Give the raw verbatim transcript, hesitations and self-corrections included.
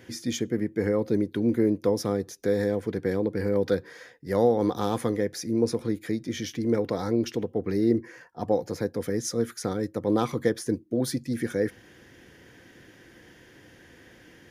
Ist eben, wie die Behörden damit umgehen. Da sagt der Herr von der Berner Behörde, ja, am Anfang gäbe es immer so ein bisschen kritische Stimmen oder Angst oder Probleme, aber das hat er auf S R F gesagt, aber nachher gäbe es dann positive Kräfte.